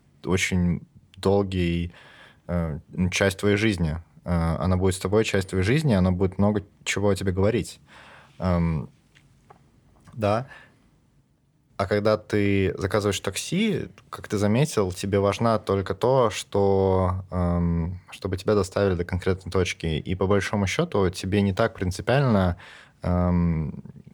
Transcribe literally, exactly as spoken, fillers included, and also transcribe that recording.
очень долгий э, часть твоей жизни. Э, она будет с тобой часть твоей жизни, она будет много чего о тебе говорить. Эм, да. А когда ты заказываешь такси, как ты заметил, тебе важно только то, что, эм, чтобы тебя доставили до конкретной точки. И по большому счету тебе не так принципиально, эм,